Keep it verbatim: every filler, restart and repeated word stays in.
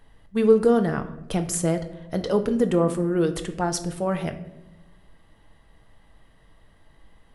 "We will go now," Kemp said, and opened the door for Ruth to pass before him.